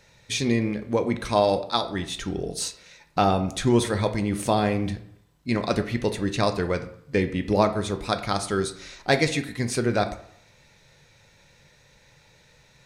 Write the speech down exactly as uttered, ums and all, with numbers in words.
in what we'd call outreach tools, um, tools for helping you find, you know, other people to reach out there, whether they be bloggers or podcasters. I guess you could consider that